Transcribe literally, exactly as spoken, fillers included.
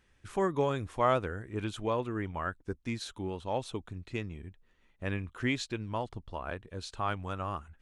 Before going farther, it is well to remark that these schools also continued and increased and multiplied as time went on.